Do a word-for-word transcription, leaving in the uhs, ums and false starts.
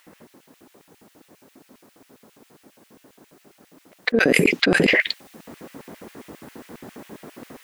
对对。